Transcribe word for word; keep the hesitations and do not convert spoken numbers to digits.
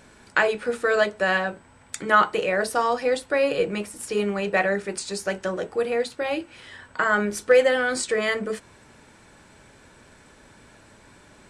I prefer like the, not the aerosol hairspray. It makes it stay in way better if it's just like the liquid hairspray. Um, spray that on a strand before